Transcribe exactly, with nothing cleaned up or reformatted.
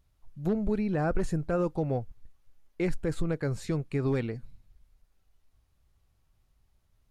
Bunbury la ha presentado como "esta es una canción que duele".